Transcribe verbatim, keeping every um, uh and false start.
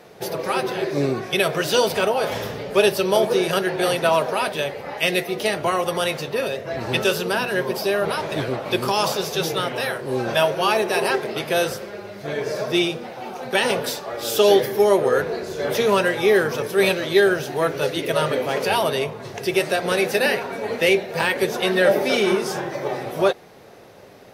It's the project. Mm. You know, Brazil's got oil, but it's a multi-hundred billion dollar project, and if you can't borrow the money to do it, mm-hmm. it doesn't matter if it's there or not there. Mm-hmm. The cost is just not there. Mm. Now, why did that happen? Because the banks sold forward two hundred years or three hundred years worth of economic vitality to get that money today. They packaged in their fees what